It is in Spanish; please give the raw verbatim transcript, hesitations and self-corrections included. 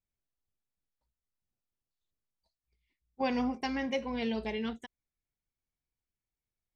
Bueno, justamente con el Ocarina of